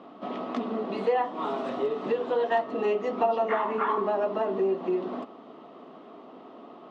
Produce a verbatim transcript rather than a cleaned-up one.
bize bir kılık etmedi, balalarıyla beraber verdim.